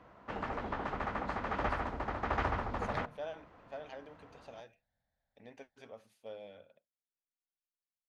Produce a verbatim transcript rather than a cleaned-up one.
فعلا فعلا فعلا الحاجات دي ممكن تحصل عادي، ان انت تبقى في